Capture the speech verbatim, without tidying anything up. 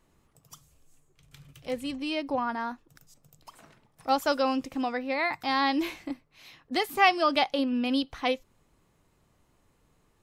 Izzy the iguana. We're also going to come over here, and this time we'll get a mini python.